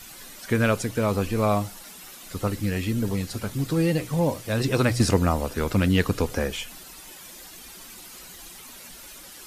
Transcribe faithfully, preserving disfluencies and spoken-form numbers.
z generace, která zažila totalitní režim nebo něco, tak mu to je, jako, já, já to nechci srovnávat, jo, to není jako to též.